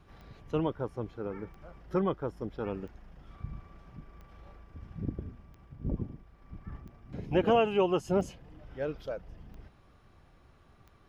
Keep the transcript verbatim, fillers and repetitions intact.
Tırma kaslamış herhalde. Tırma kaslamış herhalde. Ne kadar yoldasınız? Yarım saat.